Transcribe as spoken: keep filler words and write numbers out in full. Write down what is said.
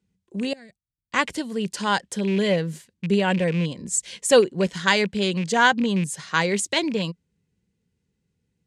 we are actively taught to live beyond our means. So with higher paying job means higher spending.